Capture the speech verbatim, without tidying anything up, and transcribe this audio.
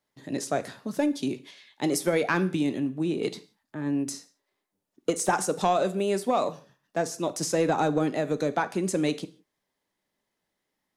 And it's like, well, thank you. And it's very ambient and weird. And it's that's a part of me as well. That's not to say that I won't ever go back into making